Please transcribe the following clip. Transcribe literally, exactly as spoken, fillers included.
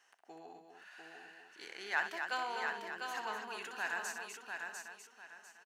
이 안타까운 상황을 이루 가라.